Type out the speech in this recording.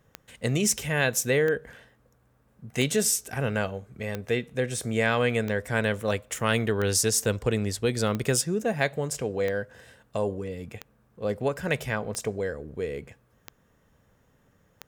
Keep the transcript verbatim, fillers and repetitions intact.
And these cats, they're, they just, I don't know, man, they, they're just meowing and they're kind of like trying to resist them putting these wigs on, because who the heck wants to wear a wig? Like, what kind of cat wants to wear a wig?